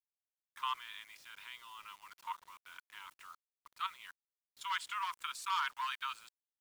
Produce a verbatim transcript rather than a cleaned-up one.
comment, and he said, hang on, I want to talk about that after I'm done here. So I stood off to the side while he does his